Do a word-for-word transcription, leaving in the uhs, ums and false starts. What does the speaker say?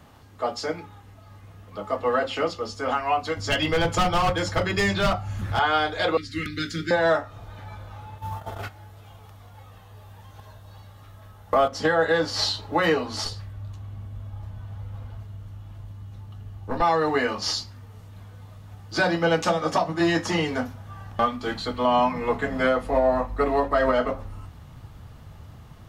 Cutson, a couple of red shirts, but still hang on to it. Eddie Militant now, this could be danger. And Edwards doing better there. But here is Wales. Romario Wales. Eddie Militant at the top of the eighteen. And takes it long, looking there for good work by Webb.